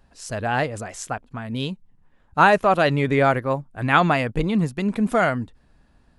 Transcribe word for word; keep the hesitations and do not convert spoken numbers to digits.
said I as I slapped my knee. "I thought I knew the article, and now my opinion has been confirmed."